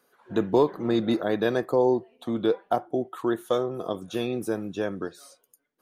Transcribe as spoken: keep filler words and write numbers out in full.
The book may be identical to the Apocryphon of Jannes and Jambres.